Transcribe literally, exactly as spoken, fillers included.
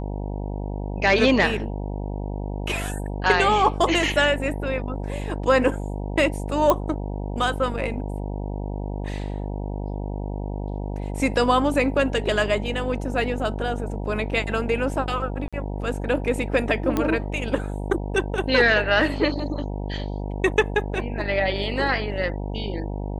Gallina. No, esta vez sí estuvimos. Bueno, estuvo más o menos. Si tomamos en cuenta que la gallina muchos años atrás se supone que era un dinosaurio, pues creo que sí cuenta como reptil. Sí, ¿verdad? Sí, gallina y reptil.